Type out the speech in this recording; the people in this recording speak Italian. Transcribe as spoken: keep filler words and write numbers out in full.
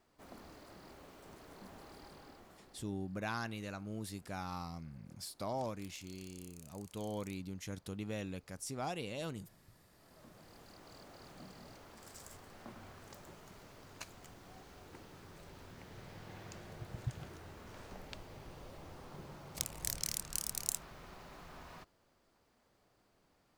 su brani della musica mh, storici, autori di un certo livello e cazzi vari, è un